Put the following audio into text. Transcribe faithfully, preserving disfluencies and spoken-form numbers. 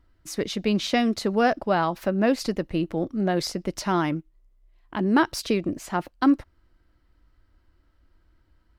which have been shown to work well for most of the people most of the time. And MAP students have ample